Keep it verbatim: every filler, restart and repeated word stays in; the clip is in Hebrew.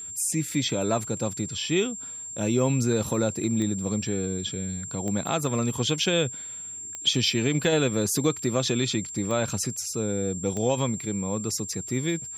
ספציפי שעליו כתבתי את השיר. היום זה יכול להתאים לי לדברים ש... שקרו מאז, אבל אני חושב ש... ששירים כאלה וסוג הכתיבה שלי, שהיא כתיבה יחסית ברוב המקרים מאוד אסוציאטיבית,